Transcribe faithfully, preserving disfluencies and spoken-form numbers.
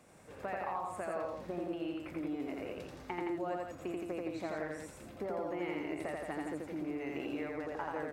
but also they need community. And what these baby showers build in is that sense of community. You're with other